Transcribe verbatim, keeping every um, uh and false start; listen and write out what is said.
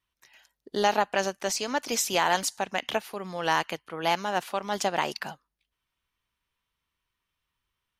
La representació matricial ens permet reformular aquest problema de forma algebraica.